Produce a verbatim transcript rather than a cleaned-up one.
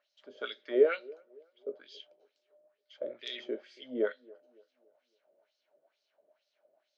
te selecteren. Dus dat is, zijn deze vier